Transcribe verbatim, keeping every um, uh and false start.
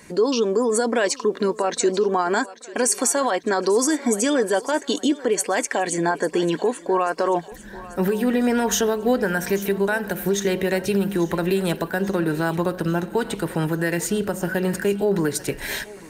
должен был забрать крупную партию дурмана, расфасовать на дозы, сделать закладки и прислать координаты тайников куратору. В июле минувшего года на след фигурантов вышли оперативники Управления по контролю за оборотом наркотиков эм вэ дэ России по Сахалинской области.